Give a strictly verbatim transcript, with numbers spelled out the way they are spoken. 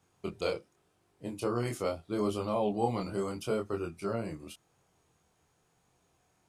but that in Tarifa there was an old woman who interpreted dreams.